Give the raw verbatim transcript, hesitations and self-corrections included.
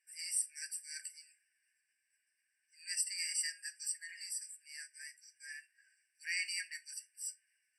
Police much work in investigation the possibilities of nearby copper and uranium deposits.